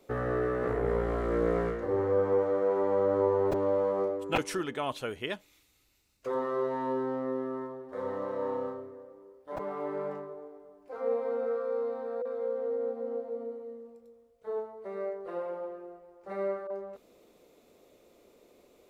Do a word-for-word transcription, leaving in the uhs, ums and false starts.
No true legato here.